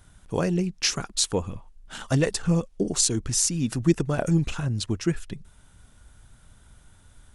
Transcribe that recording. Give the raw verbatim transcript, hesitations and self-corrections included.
though I laid traps for her. I let her also perceive whither my own plans were drifting.